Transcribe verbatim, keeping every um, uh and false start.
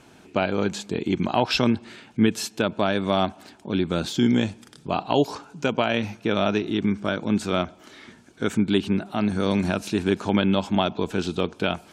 Bayreuth, der eben auch schon mit dabei war. Oliver Süme war auch dabei, gerade eben bei unserer öffentlichen Anhörung. Herzlich willkommen nochmal, Professor Doktor